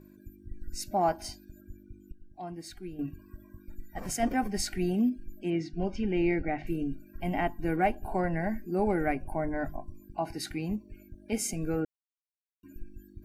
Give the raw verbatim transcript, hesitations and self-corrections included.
spots on the screen. At the center of the screen is multi-layer graphene, and at the right corner, lower right corner of the screen is single.